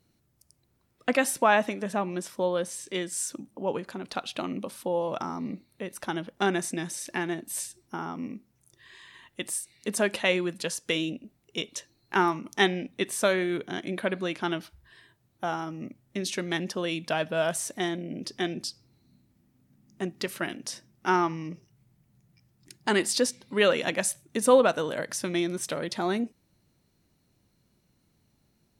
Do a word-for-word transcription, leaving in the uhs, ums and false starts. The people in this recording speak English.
I guess why I think this album is flawless is what we've kind of touched on before. Um, it's kind of earnestness, and it's um, it's it's okay with just being it. Um, and it's so uh, incredibly kind of um, instrumentally diverse and and and different. Um, and it's just really, I guess, it's all about the lyrics for me and the storytelling.